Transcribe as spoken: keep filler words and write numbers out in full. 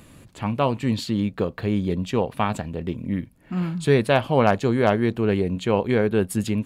肠道菌是一个可以研究发展的领域，嗯，所以在后来就越来越多的研究，越来越多的资金